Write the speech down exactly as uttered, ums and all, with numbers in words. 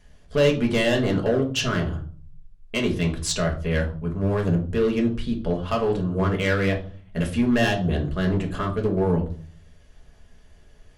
Plague began in old China. Anything could start there, with more than a billion people huddled in one area and a few madmen planning to conquer the world.